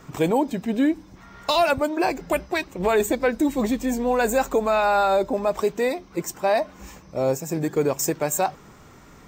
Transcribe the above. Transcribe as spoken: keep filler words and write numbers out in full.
Prénom, tu pues du? Oh, la bonne blague. Pouet, pouet. Bon, allez, c'est pas le tout. Faut que j'utilise mon laser qu'on m'a qu'on m'a prêté exprès. Euh, ça, c'est le décodeur. C'est pas ça.